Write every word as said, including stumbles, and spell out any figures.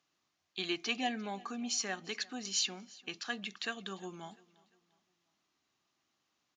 Il est également commissaire d'exposition et traducteur de romans.